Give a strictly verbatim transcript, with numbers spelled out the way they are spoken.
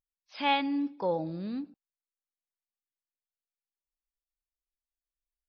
千拱